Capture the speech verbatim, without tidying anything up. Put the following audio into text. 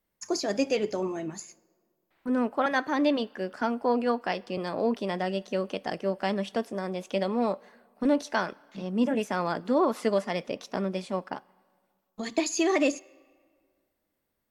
少しは出てると思います。このコロナパンデミック、観光業界っていうのは大きな打撃を受けた業界の一つなんですけども、この期間、えー、みどりさんはどう過ごされてきたのでしょうか？私はです